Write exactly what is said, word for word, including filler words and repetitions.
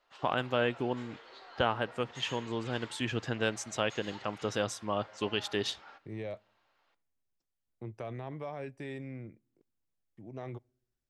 Vor allem, weil Gon da halt wirklich schon so seine Psychotendenzen zeigt in dem Kampf das erste Mal so richtig. Ja. Und dann haben wir halt den die unangenehm